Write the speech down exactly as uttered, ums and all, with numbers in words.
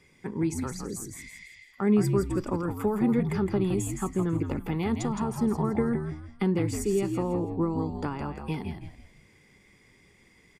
resources. Arnie's worked with over four hundred companies, helping them get their financial house in order and their C F O role dialed in.